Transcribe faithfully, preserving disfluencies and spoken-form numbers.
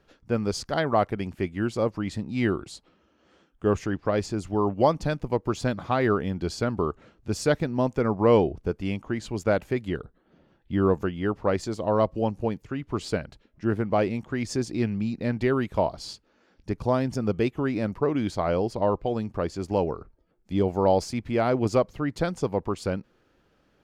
than the skyrocketing figures of recent years. Grocery prices were one-tenth of a percent higher in December, the second month in a row that the increase was that figure. Year-over-year prices are up one point three percent, driven by increases in meat and dairy costs. Declines in the bakery and produce aisles are pulling prices lower. The overall C P I was up three-tenths of a percent.